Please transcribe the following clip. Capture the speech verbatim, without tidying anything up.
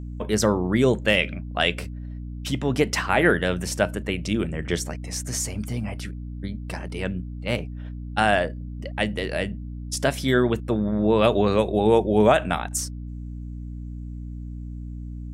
is a real thing. Like, people get tired of the stuff that they do, and they're just like, this is the same thing I do every goddamn day. Uh, I, I, stuff here with the what, what, what, whatnots.